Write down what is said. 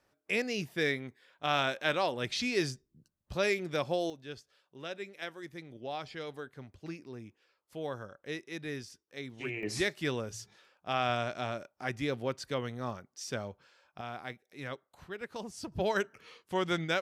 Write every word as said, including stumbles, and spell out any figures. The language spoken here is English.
anything uh, at all. Like, she is playing the whole, just letting everything wash over completely for her. It, it is a Jeez. ridiculous uh, uh, idea of what's going on. So, uh, I, you know, critical support for the net.